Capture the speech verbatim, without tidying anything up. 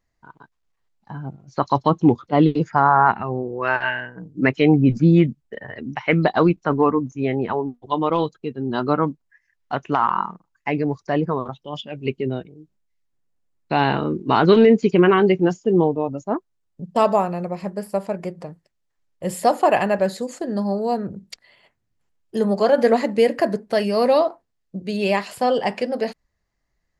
آه، ثقافات مختلفة، أو آه، مكان جديد. آه، بحب قوي التجارب دي يعني، أو المغامرات كده، إني أجرب أطلع حاجة مختلفة ما رحتهاش قبل كده يعني. فما أظن أنتي كمان عندك نفس الموضوع ده، صح؟ طبعا انا بحب السفر جدا. السفر انا بشوف ان هو م- لمجرد الواحد بيركب الطيارة بيحصل اكنه بيحصل